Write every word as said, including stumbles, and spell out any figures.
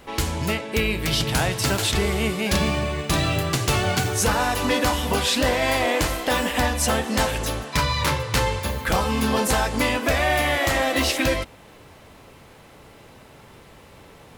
ne Ewigkeit noch stehen. Sag mir doch, wo schläft dein Herz heute Nacht? Komm und sag mir, wer dich glücklich